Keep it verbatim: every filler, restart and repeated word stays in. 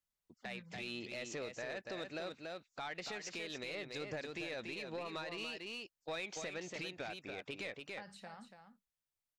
Type three ऐसे होता है। तो मतलब मतलब कार्डाशियन स्केल में जो धरती है अभी वो हमारी पॉइंट सेवन थ्री पे आती है, ठीक है ठीक है। अच्छा